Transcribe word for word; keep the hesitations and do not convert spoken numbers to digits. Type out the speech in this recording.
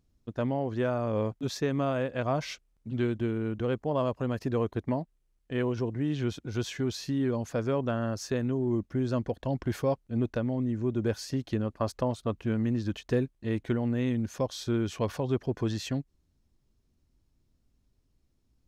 notamment via euh, E C M A R H, de, de, de répondre à ma problématique de recrutement. Et aujourd'hui, je, je suis aussi en faveur d'un C N O plus important, plus fort, notamment au niveau de Bercy, qui est notre instance, notre ministre de tutelle, et que l'on ait une force, soit force de proposition